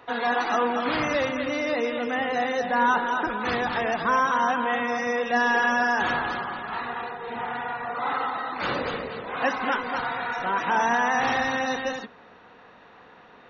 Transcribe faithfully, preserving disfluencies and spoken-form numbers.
اسمع صحيح